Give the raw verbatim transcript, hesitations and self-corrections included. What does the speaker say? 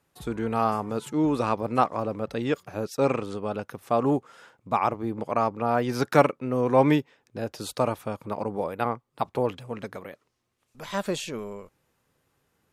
استوديونا مسؤول ذهبنا على مطيق حصر زبالة كفالو بعربي مقرابنا يذكر إنه لومي لا تسترفق نقربوينا نبطول دولة جبريل بحافشو